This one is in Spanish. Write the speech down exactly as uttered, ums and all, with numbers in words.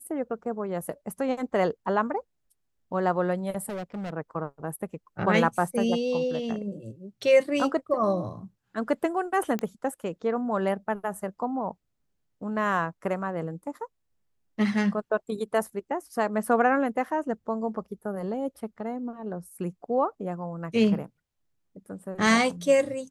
yo creo que voy a hacer. Estoy entre el alambre o la boloñesa, ya que me recordaste que con Ay, la pasta ya completaría. sí, qué Aunque tengo, rico. aunque tengo unas lentejitas que quiero moler para hacer como una crema de lenteja Ajá. con tortillitas fritas. O sea, me sobraron lentejas, le pongo un poquito de leche, crema, los licúo y hago una Sí. crema. Entonces, más Ay, o menos. qué rico.